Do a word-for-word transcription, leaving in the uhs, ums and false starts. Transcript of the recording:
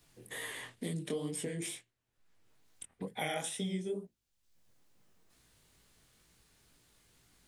Entonces, ha sido